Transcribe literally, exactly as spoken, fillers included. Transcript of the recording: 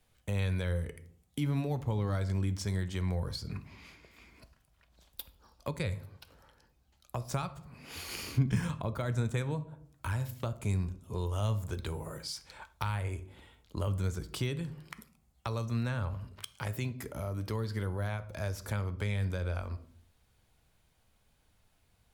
and their even more polarizing lead singer, Jim Morrison. Okay, up top, all cards on the table, I fucking love the Doors. I loved them as a kid. I love them now. I think uh, the Doors get a rap as kind of a band that um,